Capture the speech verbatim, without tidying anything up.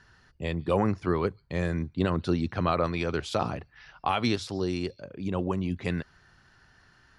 and going through it, and you know, until you come out on the other side. Obviously, uh, you know, when you can